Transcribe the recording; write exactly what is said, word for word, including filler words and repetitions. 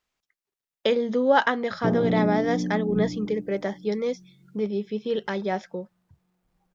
El dúo han dejado grabadas algunas interpretaciones de difícil hallazgo.